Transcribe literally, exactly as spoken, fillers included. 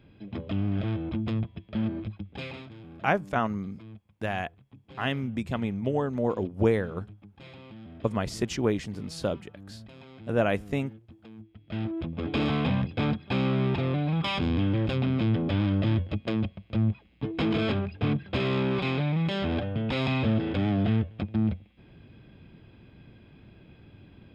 I've found that I'm becoming more and more aware of my situations and subjects that I think